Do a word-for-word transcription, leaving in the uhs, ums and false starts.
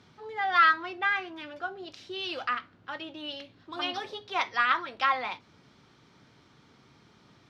มึงจะล้างไม่ได้ยังไงมันก็มีที่อยู่อะเอาดีๆมึงเองก็ขี้เกียจล้างเหมือนกันแหละ